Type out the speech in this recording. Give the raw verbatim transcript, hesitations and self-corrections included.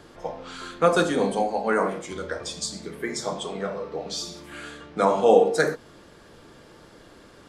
那这几种状况会让你觉得感情是一个非常重要的东西，然后在